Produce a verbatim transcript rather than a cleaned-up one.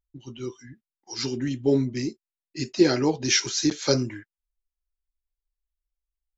nombre de rues, aujourd'hui bombées, étaient alors des chaussées fendues.